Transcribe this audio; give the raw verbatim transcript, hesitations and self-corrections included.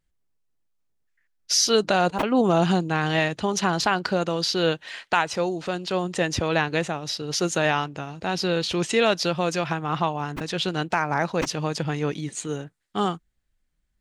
是的，它入门很难诶，通常上课都是打球五分钟，捡球两个小时，是这样的。但是熟悉了之后就还蛮好玩的，就是能打来回之后就很有意思。嗯。